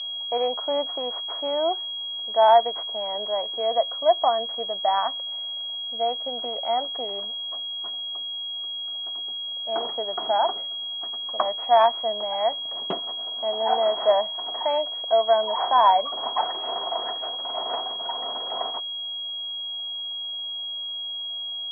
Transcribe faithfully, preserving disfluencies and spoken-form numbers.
It includes these two garbage cans right here that clip onto the back. They can be emptied into the truck. Get our trash in there. And then there's a crank over on the side.